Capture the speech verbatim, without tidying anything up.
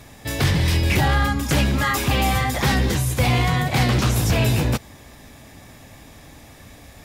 Come take my hand, understand, and just take it.